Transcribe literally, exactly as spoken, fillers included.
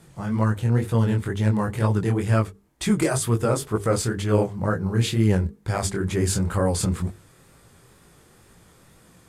I'm Mark Henry, filling in for Jan Markell. Today we have two guests with us, Professor Jill Martin Rishi and Pastor Jason Carlson from